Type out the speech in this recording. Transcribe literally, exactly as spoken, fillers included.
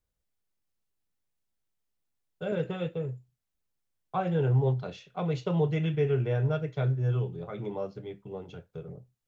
Evet, evet, evet. Aynen öyle, montaj. Ama işte modeli belirleyenler de kendileri oluyor. Hangi malzemeyi kullanacaklarını.